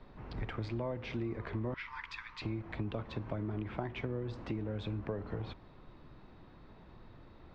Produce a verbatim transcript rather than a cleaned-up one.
It was largely a commercial activity conducted by manufacturers, dealers and brokers.